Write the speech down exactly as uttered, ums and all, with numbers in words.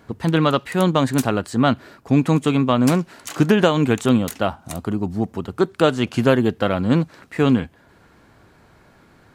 팬들마다 표현 방식은 달랐지만 공통적인 반응은 그들다운 결정이었다. 그리고 무엇보다 끝까지 기다리겠다라는 표현을